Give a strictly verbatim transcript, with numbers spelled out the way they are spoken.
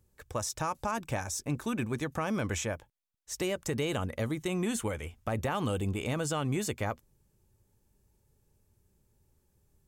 plus top podcasts included with your Prime membership. Stay up to date on everything newsworthy by downloading the Amazon Music app.